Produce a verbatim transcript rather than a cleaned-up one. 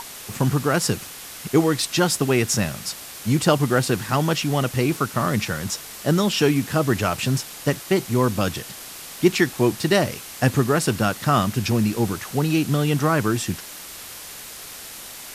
from Progressive. It works just the way it sounds. You tell Progressive how much you want to pay for car insurance, and they'll show you coverage options that fit your budget. Get your quote today at Progressive dot com to join the over twenty-eight million drivers who